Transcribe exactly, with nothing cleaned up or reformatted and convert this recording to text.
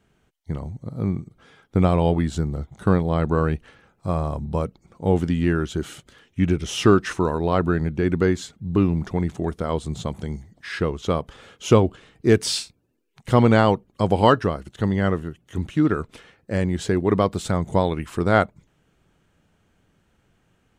You know, and they're not always in the current library, uh, but over the years, if you did a search for our library in a database, boom, twenty-four thousand something shows up. So it's coming out of a hard drive. It's coming out of a computer. And you say, what about the sound quality for that?